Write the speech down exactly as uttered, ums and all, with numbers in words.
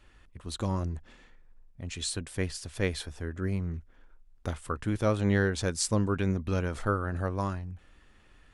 It was gone, and she stood face to face with her dream that for two thousand years had slumbered in the blood of her and her line.